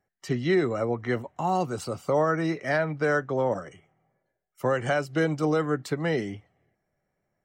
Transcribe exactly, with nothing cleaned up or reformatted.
To you I will give all this authority and their glory, for it has been delivered to me,